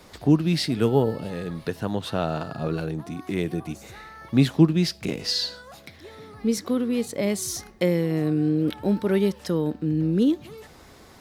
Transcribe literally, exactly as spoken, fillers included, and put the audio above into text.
Curbis y luego eh, empezamos a hablar en ti, eh, de ti. Miss Curbis, ¿qué es? Miss Curbis es eh, un proyecto mío